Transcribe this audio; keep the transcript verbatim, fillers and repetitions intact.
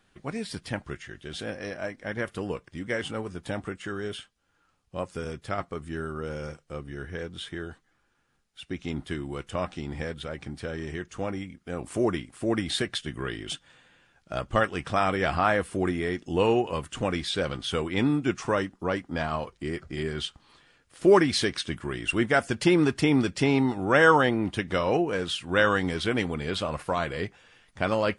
What is the temperature? Does I, I'd have to look. Do you guys know what the temperature is off the top of your uh, of your heads here? Speaking to uh, talking heads, I can tell you here, twenty, no, forty, forty-six degrees. Uh, partly cloudy, a high of forty-eight, low of twenty-seven. So in Detroit right now, it is forty-six degrees. We've got the team, the team, the team raring to go, as raring as anyone is on a Friday. Kind of like